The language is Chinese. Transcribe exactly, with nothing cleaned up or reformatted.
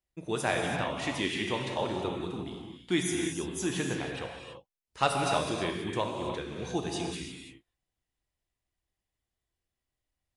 中国在领导世界时装潮流的国度里，对此有自身的感受。他从小就对服装有着浓厚的兴趣。